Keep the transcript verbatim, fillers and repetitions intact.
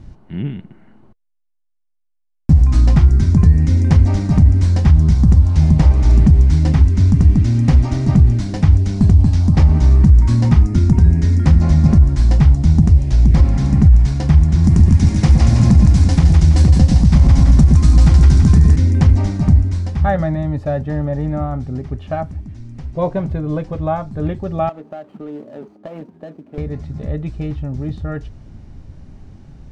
Mm. Hi, my name is uh, Jerry Merino. I'm the Liquid Chef. Welcome to the Liquid Lab. The Liquid Lab is actually a space dedicated to the education, research,